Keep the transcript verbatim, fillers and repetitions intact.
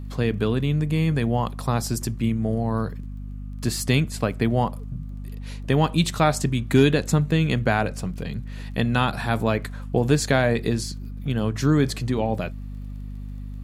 playability in the game. They want classes to be more distinct. Like they want they want each class to be good at something and bad at something, and not have like, well, this guy is, you know, druids can do all that.